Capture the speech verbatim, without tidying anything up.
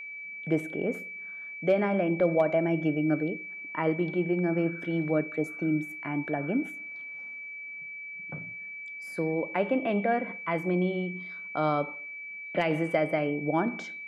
this case. Then I'll enter what am I giving away. I'll be giving away free WordPress themes and plugins. So I can enter as many uh, prizes as I want.